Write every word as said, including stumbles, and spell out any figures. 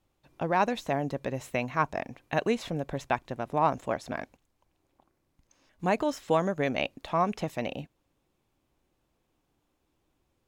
A rather serendipitous thing happened, at least from the perspective of law enforcement. Michael's former roommate, Tom Tiffany,